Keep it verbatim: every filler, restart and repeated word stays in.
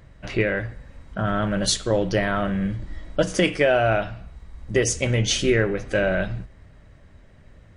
here. Uh, I'm going to scroll down. Let's take uh, this image here with the